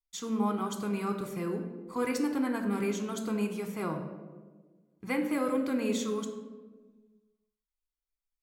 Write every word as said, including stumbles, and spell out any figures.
σου μόνο ως τον Υιό του Θεού, χωρίς να τον αναγνωρίζουν ως τον ίδιο Θεό. Δεν θεωρούν τον Ιησού